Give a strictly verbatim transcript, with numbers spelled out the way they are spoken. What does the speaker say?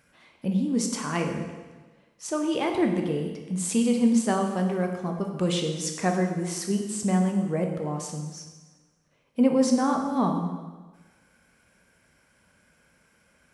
and he was tired. So he entered the gate and seated himself under a clump of bushes covered with sweet-smelling red blossoms. And it was not long